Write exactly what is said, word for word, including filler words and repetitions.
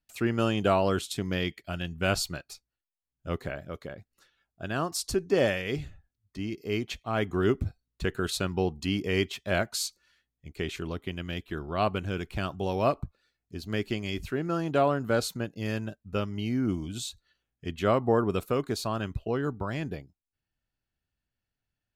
three million dollars to make an investment. Okay, okay. Announced today, D H I Group, ticker symbol D H X, in case you're looking to make your Robinhood account blow up, is making a three million dollars investment in The Muse, a job board with a focus on employer branding.